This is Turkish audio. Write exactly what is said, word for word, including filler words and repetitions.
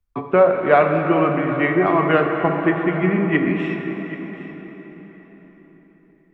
Çok da yardımcı olabileceğini ama biraz komplekse girince iş